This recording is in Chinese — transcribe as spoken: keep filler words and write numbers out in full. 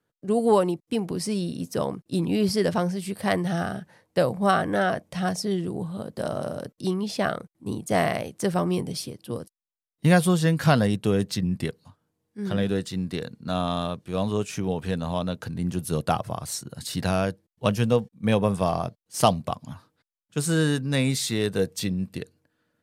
如果你并不是以一种隐喻式的方式去看它的话，那它是如何的影响你在这方面的写作？应该说先看了一堆经典嘛，嗯、看了一堆经典。那比方说驱魔片的话，那肯定就只有大法师啊，其他完全都没有办法上榜啊。就是那一些的经典，